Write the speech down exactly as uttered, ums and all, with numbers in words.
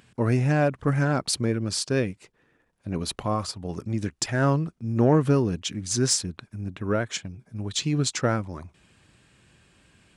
Or he had perhaps made a mistake, and it was possible that neither town nor village existed in the direction in which he was traveling.